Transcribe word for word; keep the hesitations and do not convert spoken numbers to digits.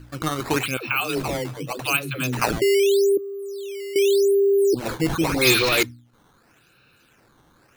a conversation of how this all applies to mental health. My thinking is like,